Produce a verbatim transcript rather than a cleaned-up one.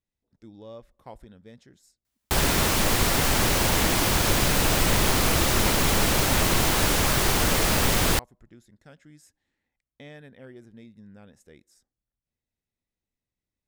through love, coffee, and adventures. Coffee producing countries and in areas of need in the United States.